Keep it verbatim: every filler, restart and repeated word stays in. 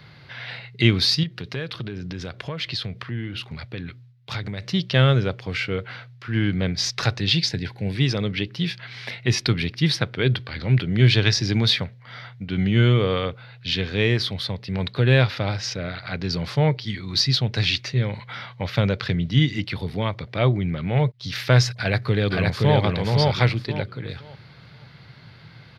Et aussi peut-être des, des approches qui sont plus, ce qu'on appelle pragmatiques, hein, des approches plus même stratégiques, c'est-à-dire qu'on vise un objectif. Et cet objectif, ça peut être par exemple de mieux gérer ses émotions, de mieux euh, gérer son sentiment de colère face à, à des enfants qui eux aussi sont agités en, en fin d'après-midi et qui revoient un papa ou une maman qui, face à la colère de l'enfant, a tendance à rajouter de la colère.